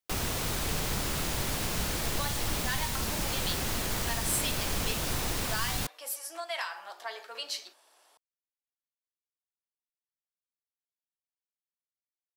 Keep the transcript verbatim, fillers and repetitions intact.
Può significare alcuni elementi, la rassegna di eventi culturali che si snoderanno tra le province di